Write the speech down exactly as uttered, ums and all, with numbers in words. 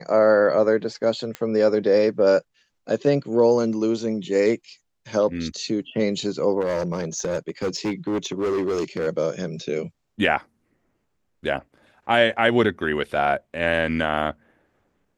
our other discussion from the other day, but I think Roland losing Jake helped mm. to change his overall mindset because he grew to really, really care about him too. Yeah. Yeah. I, I would agree with that. And uh,